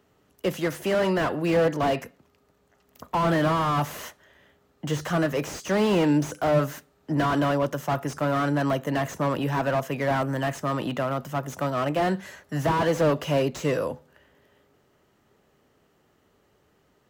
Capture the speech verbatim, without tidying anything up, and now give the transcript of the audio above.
if you're feeling that weird, like, on and off, just kind of extremes of not knowing what the fuck is going on, and then, like, the next moment you have it all figured out, and the next moment you don't know what the fuck is going on again, that is okay, too.